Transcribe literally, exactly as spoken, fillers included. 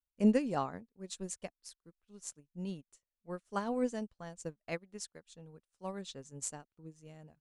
In the yard, which was kept scrupulously neat, were flowers and plants of every description which flourishes in South Louisiana.